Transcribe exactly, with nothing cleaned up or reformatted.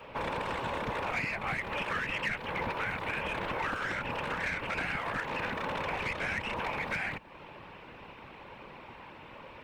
I, I was very skeptical about this. Porter asked for half an hour to call me back. He called me back.